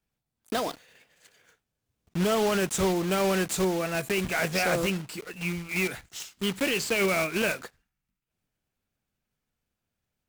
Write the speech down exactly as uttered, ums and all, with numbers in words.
No one. No one at all. No one at all. And I think I, th- so, I think you, you you put it so well. Look,